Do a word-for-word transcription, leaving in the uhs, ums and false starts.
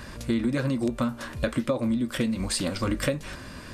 Et le dernier groupe, hein, la plupart ont mis l'Ukraine, et moi aussi, hein, je vois l'Ukraine.